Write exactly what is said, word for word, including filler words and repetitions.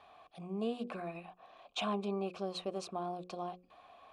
"A negro," chimed in Nicholas with a smile of delight.